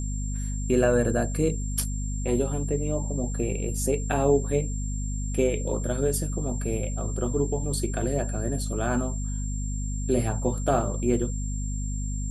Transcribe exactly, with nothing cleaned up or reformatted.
Y la verdad que ellos han tenido como que ese auge que otras veces como que a otros grupos musicales de acá venezolanos les ha costado. Y ellos